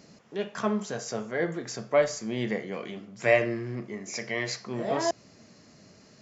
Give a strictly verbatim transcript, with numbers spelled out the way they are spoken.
that comes as a very big surprise to me that you're in band in secondary school because